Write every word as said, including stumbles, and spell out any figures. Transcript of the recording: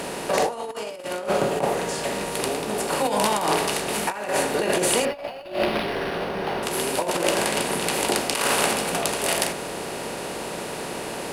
Oh, well. It's cool, huh? Alex, look, you see the A? Over there.